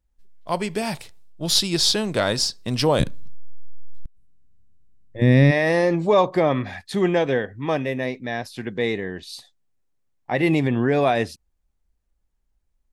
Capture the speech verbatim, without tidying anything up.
I'll be back. We'll see you soon, guys. Enjoy it. And welcome to another Monday Night Master Debaters. I didn't even realize